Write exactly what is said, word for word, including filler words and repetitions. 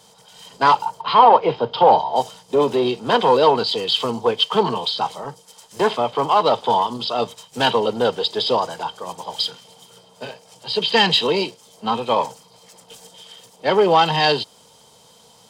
Now, how, if at all, do the mental illnesses from which criminals suffer differ from other forms of mental and nervous disorder, Doctor Oberholzer? Uh, substantially, not at all. Everyone has